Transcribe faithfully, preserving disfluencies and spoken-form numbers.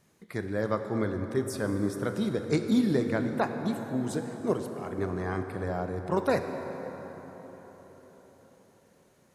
che rileva come lentezze amministrative e illegalità diffuse non risparmiano neanche le aree protette.